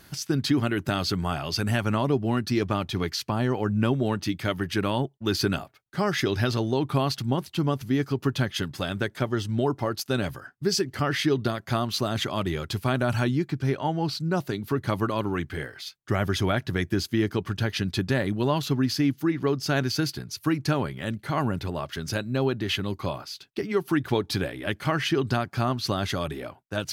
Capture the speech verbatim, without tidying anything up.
Less than two hundred thousand miles and have an auto warranty about to expire or no warranty coverage at all? Listen up. CarShield has a low-cost month-to-month vehicle protection plan that covers more parts than ever. Visit carshield.com slash audio to find out how you could pay almost nothing for covered auto repairs. Drivers who activate this vehicle protection today will also receive free roadside assistance, free towing, and car rental options at no additional cost. Get your free quote today at carshield.com slash audio. That's